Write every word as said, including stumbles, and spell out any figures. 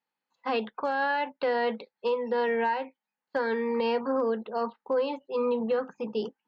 Headquartered in the Wrightson neighborhood of Queens in New York City.